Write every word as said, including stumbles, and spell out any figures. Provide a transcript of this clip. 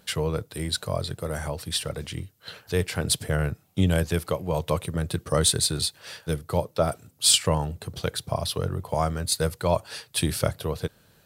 sure that these guys have got a healthy strategy. They're transparent. You know, they've got well-documented processes. They've got that strong, complex password requirements. They've got two-factor authentication.